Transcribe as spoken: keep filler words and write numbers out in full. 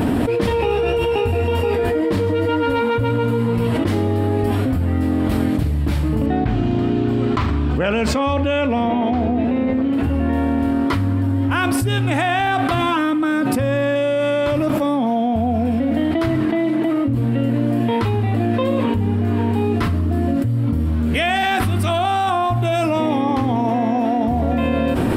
Well, it's all day long. I'm sitting here by my telephone. Yes, it's all day long.